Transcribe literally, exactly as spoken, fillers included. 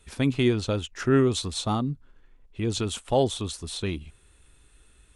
You think he is as true as the sun? He is as false as the sea.